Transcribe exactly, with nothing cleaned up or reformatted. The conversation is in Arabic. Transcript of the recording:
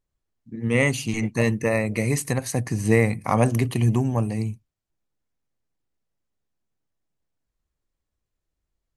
ماشي. انت انت جهزت نفسك ازاي؟ عملت جبت الهدوم ولا ايه؟